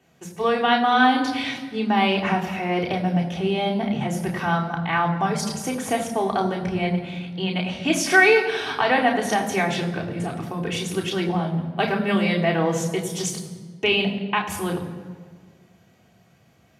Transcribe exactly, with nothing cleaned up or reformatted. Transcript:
This blew my mind. You may have heard Emma McKeon has become our most successful Olympian in history. I don't have the stats here. I should have got these up before, but she's literally won like a million medals. It's just been absolute